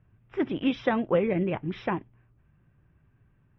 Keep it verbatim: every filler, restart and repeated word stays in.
自己一生为人良善，